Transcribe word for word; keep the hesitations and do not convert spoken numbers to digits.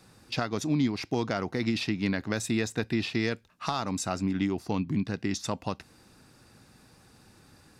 Az uniós polgárok egészségének veszélyeztetéséért háromszáz millió font büntetést szabhat.